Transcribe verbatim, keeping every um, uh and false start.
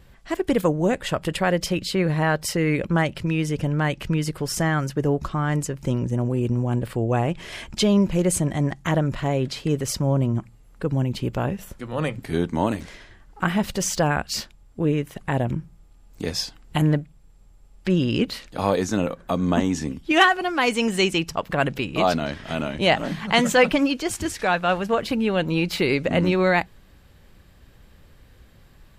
have a bit of a workshop to try to teach you how to make music and make musical sounds with all kinds of things in a weird and wonderful way. Gene Peterson and Adam Page here this morning. Good morning to you both. Good morning. Good morning. I have to start with Adam. Yes. And the beard. Oh, isn't it amazing? You have an amazing Z Z Top kind of beard. I know, I know. Yeah. I know. And so can you just describe, I was watching you on YouTube and mm. you were at